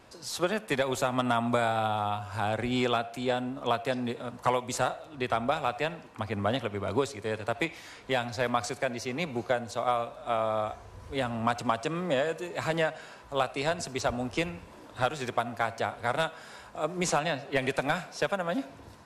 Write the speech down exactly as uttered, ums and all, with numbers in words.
Sebenarnya tidak usah menambah hari latihan, latihan kalau bisa ditambah latihan makin banyak lebih bagus gitu ya. Tetapi yang saya maksudkan di sini bukan soal uh, yang macam-macam ya, hanya latihan sebisa mungkin harus di depan kaca. Karena uh, misalnya yang di tengah siapa namanya?